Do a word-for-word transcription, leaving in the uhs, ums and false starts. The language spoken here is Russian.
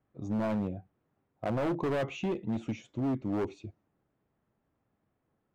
знания, а наука вообще не существует вовсе.